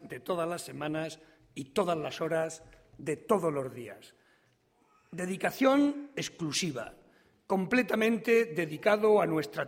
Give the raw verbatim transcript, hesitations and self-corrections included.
de todas las semanas y todas las horas de todos los días. Dedicación exclusiva, completamente dedicado a nuestra